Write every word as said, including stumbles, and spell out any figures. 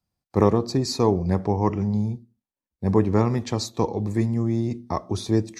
Proroci jsou nepohodlní, neboť velmi často obviňují a usvědčují